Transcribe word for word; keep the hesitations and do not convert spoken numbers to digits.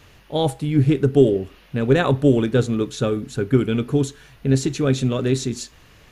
after you hit the ball. Now, without a ball, it doesn't look so so good. And of course, in a situation like this, it's